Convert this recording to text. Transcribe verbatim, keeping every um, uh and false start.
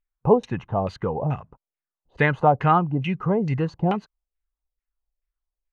Postage costs go up. Stamps dot com gives you crazy discounts